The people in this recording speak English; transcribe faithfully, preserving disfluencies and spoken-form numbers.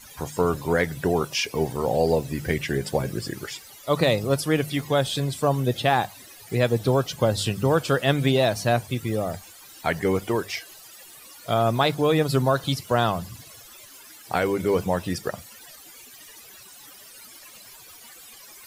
prefer Greg Dortch over all of the Patriots wide receivers. Okay, let's read a few questions from the chat. We have a Dortch question. Dortch or M V S, half P P R? I'd go with Dortch. Uh, Mike Williams or Marquise Brown? I would go with Marquise Brown.